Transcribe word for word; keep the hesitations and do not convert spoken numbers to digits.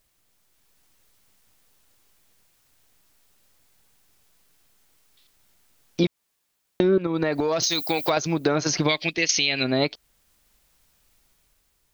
E no negócio com, com as mudanças que vão acontecendo, né?